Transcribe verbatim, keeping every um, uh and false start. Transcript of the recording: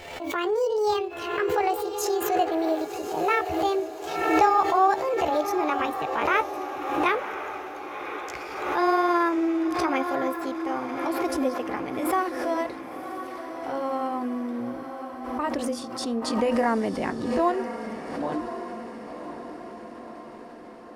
vanilie, am folosit cinci sute de mililitri de lapte, două ouă întregi, nu le-am mai separat, da? Um, ce am mai folosit? o sută cincizeci de grame de zahăr, um, patruzeci și cinci de grame de amidon, bun.